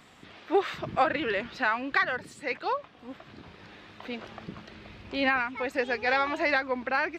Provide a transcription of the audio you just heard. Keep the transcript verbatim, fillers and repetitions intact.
Uf, horrible, o sea, un calor seco. Uf, en fin. Y nada, pues eso, que ahora vamos a ir a comprar.